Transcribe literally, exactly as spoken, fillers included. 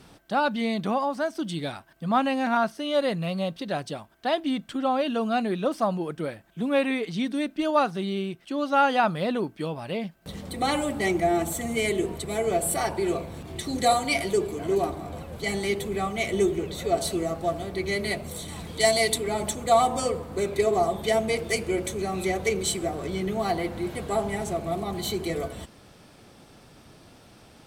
ဒါအပြင်ဒေါ်အောင်ဆန်းစုကြည်ကမြန်မာနိုင်ငံဟာဆင်းရဲတဲ့နိုင်ငံဖြစ်တာကြောင့်တိုင်းပြည်ထူထောင်ရေးလုပ်ငန်းတွေလှုပ်ဆောင်မှုအတွက်လူငယ်တွေအရည်အသွေးပြည့်ဝစေရေးစ조사ရမယ်လို့ပြောပါတယ်ကျမတို့နိုင်ငံဆင်းရဲလို့ကျမတို့ကစပြီးတော့ထူထောင်တဲ့အလုပ်ကိုလုပ်ရမှာပြန်လဲထူထောင်တဲ့အလုပ်လို့တချို့ကဆိုတာပေါ့နော်တကယ်နဲ့ပြန်လဲထူထောင်ထူထောင်ဖို့ပဲပြောပါအောင်ပြန်မေးတိတ်ပြီးထူထောင်စရာတိတ်မရှိပါဘူးအရင်တုန်းကလည်းဒီနှစ်ပေါင်းများစွာဘာမှမရှိခဲ့တော့